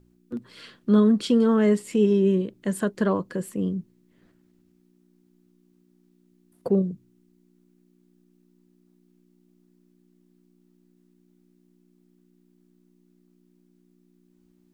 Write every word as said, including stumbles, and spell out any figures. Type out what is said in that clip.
não tinham esse, essa troca, assim, com...